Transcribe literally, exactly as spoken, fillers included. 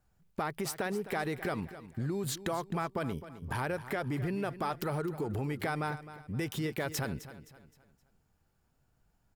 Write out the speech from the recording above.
पाकिस्तानी कार्यक्रम लुज टकमा पनि भारतका विभिन्न पात्रहरूको भूमिकामा देखिएका छन्।